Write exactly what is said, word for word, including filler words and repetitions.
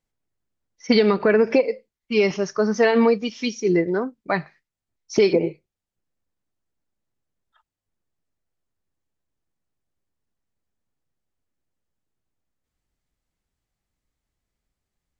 Sí, yo me acuerdo que sí, esas cosas eran muy difíciles, ¿no? Bueno, sigue.